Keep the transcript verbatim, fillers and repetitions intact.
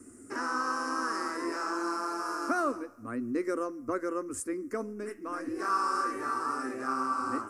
Ja, ja. Oh, mit mein Niggeram, Baggeram, Stinkam, mit mein Ja, ja, ja. Mit